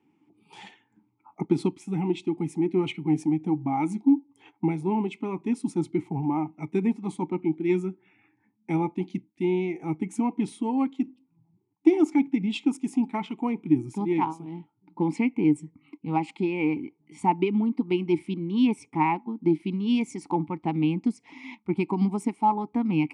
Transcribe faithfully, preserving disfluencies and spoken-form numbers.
A pessoa precisa realmente ter o conhecimento, eu acho que o conhecimento é o básico, mas normalmente para ela ter sucesso, performar, até dentro da sua própria empresa, ela tem que ter, ela tem que ser uma pessoa que tem as características que se encaixa com a empresa. Total, isso? É. Com certeza. Eu acho que é saber muito bem definir esse cargo, definir esses comportamentos, porque como você falou também,